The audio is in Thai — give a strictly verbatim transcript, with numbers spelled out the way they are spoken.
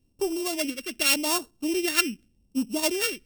พรุ่งนี้วันหยุดราชการนะรู้หรือยังอีกยาวด้วย